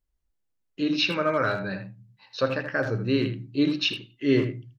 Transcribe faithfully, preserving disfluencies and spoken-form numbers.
Ele tinha uma namorada, né? Só que a casa dele, ele tinha.